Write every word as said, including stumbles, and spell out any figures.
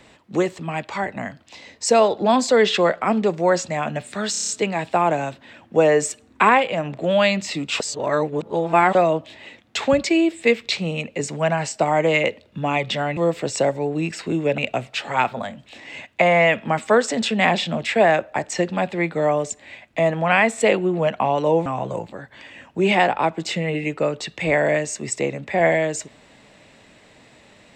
with my partner. So long story short, I'm divorced now. And the first thing I thought of was I am going to so twenty fifteen is when I started my journey. For several weeks, we went of traveling. And my first international trip, I took my three girls. And when I say we went all over, all over, we had an opportunity to go to Paris. We stayed in Paris.